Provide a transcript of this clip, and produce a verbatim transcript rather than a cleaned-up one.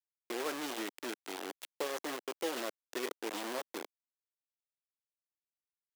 はにじゅうきゅうてんいちパーセント となっております。